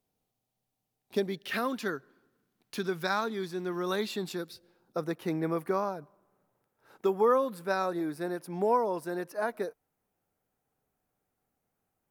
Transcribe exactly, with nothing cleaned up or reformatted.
can be counter to the values and the relationships of the kingdom of God. The world's values and its morals and its ethics